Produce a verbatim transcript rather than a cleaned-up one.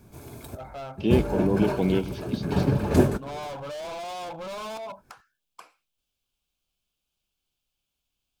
Ajá. ¿Qué color le pondrías a sus cositas? No, bro, bro.